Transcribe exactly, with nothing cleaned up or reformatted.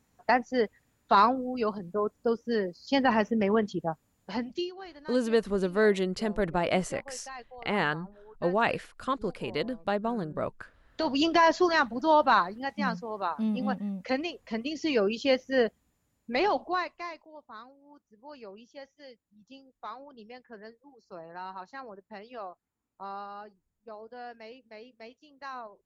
但是房屋有很多都是现在还是没问题的。Elizabeth was a virgin tempered by Essex, Anne, a wife complicated by Bolingbroke. 都应该数量不多吧，应该这样说吧，因为肯定肯定是有一些是没有盖盖过房屋，只不过有一些是已经房屋里面可能入水了，好像我的朋友呃有的没没没进到